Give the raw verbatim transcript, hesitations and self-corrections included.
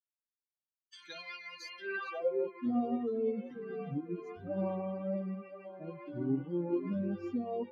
Justice of life is time, and fullness of